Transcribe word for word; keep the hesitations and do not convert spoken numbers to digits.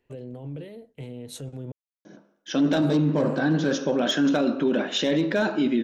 del nombre, eh, soy muy... Són també importants les poblacions d'altura xèrica i Viver.